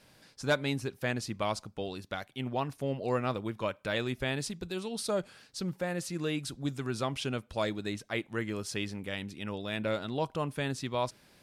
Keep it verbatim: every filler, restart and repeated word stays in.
So that means that fantasy basketball is back in one form or another. We've got daily fantasy, but there's also some fantasy leagues with the resumption of play with these eight regular season games in Orlando. And Locked On Fantasy Basketball